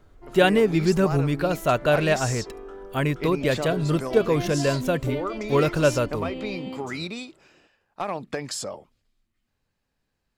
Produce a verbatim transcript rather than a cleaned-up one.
त्याने विविध भूमिका साकारल्या आहेत आणि तो त्याच्या नृत्य कौशल्यांसाठी ओळखला जातो.